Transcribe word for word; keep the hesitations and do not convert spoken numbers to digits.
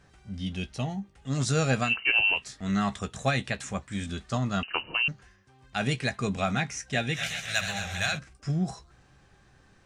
Dit de temps, onze heures vingt-quatre. On a entre trois et quatre fois plus de temps d'un avec la Cobra Max qu'avec la Bangula pour